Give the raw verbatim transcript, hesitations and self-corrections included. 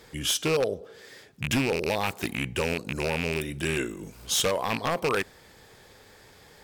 You still do a lot that you don't normally do. So I'm operating